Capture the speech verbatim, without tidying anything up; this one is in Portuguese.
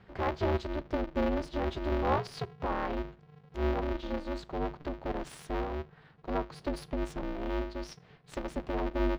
Cá diante do teu Deus, diante do nosso Pai, em nome de Jesus, coloca o teu coração, coloca os teus pensamentos. Se você tem algum